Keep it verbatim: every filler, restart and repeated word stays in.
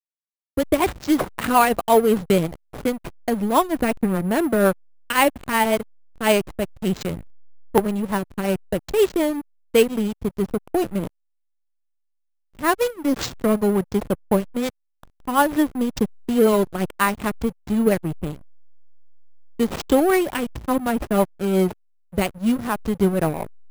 But that's just how I've always been. Since as long as I can remember, I've had high expectations. But when you have high expectations, they lead to disappointment. Having this struggle with disappointment causes me to feel like I have to do everything. The story I tell myself is that you have to do it all.